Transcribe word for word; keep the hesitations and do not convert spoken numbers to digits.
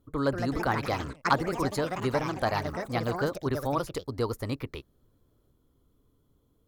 ുള്ള ദ്വീപ് കാണിക്കാനും അതിനെക്കുറിച്ച് വിവരണം തരാനും ഞങ്ങൾക്ക് ഒരു ഫോറസ്റ്റ് ഉദ്യോഗസ്ഥനെ കിട്ടി.